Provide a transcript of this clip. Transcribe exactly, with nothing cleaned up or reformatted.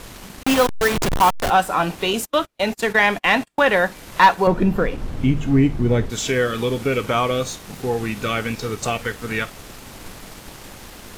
Feel free to talk to us on Facebook, Instagram, and Twitter at Woken Free. Each week, we like to share a little bit about us before we dive into the topic for the episode.